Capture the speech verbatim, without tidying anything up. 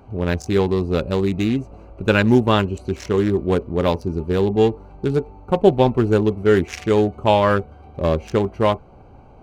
when I see all those uh, L E Ds. But then I move on just to show you what, what else is available. There's a couple bumpers that look very show car, uh, show truck.